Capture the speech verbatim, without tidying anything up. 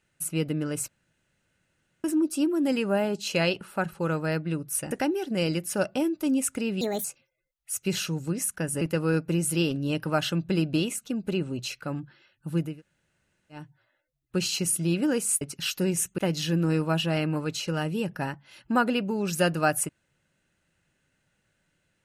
— осведомилась возмутимо наливая чай в фарфоровое блюдце. Высокомерное лицо Энтони скривилось. «Спешу высказать твое презрение к вашим плебейским привычкам», — выдавил я. «Посчастливилось, что испытать женой уважаемого человека могли бы уж за двадцать